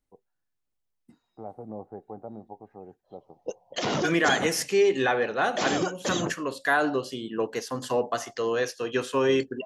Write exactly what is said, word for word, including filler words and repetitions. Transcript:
Plato, no sé, cuéntame un poco sobre este plato. Pues mira, es que la verdad, a mí me gustan mucho los caldos y lo que son sopas y todo esto. Yo soy